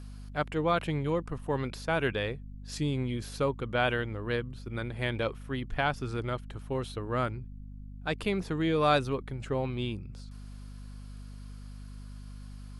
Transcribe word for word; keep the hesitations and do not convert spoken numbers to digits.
After watching your performance Saturday, seeing you soak a batter in the ribs and then hand out free passes enough to force a run, I came to realize what control means.